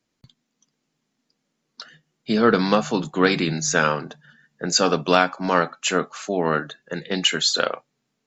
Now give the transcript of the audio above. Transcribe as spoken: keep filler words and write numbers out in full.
He heard a muffled grating sound, and saw the black mark jerk forward an inch or so.